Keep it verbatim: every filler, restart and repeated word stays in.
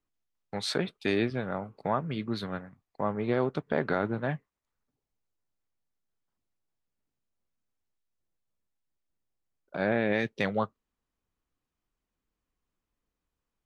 Com certeza, não. Com amigos, mano. Com amigo é outra pegada, né? É, é, tem uma.